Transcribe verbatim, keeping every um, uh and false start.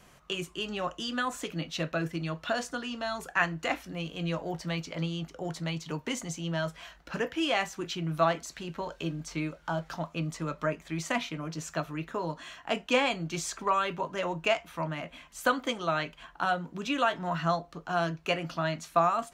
is in your email signature, both in your personal emails and definitely in your automated, any automated or business emails. Put a P S which invites people into a into a breakthrough session or discovery call. Again, describe what they will get from it. Something like, um, would you like more help uh, getting clients fast?